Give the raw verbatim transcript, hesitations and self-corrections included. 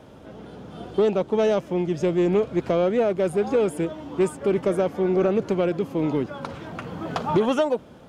wenda kuba yafunga ivyo bintu bikaba bihagaze byose resitora ikazafungura n'utubare dufunguye bivuze ngo